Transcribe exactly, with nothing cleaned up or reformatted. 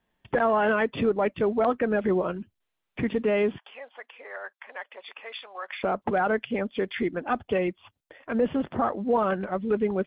Stella and I too would like to welcome everyone to today's Cancer Care Connect Education Workshop, Bladder Cancer Treatment Updates. And this is part one of Living with